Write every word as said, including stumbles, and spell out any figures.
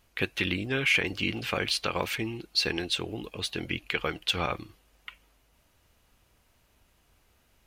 Catilina scheint jedenfalls daraufhin seinen Sohn aus dem Weg geräumt zu haben.